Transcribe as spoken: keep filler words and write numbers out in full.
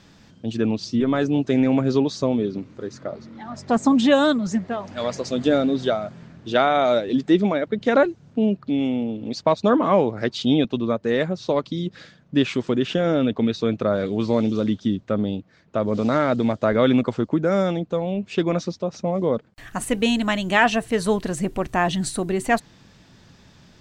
a gente denuncia, mas não tem nenhuma resolução mesmo para esse caso. É uma situação de anos, então? É uma situação de anos já. Já ele teve uma época que era um, um, um espaço normal, retinho, tudo na terra, só que deixou, foi deixando, e começou a entrar os ônibus ali que também está abandonado, o matagal ele nunca foi cuidando, então chegou nessa situação agora. A C B N Maringá já fez outras reportagens sobre esse assunto.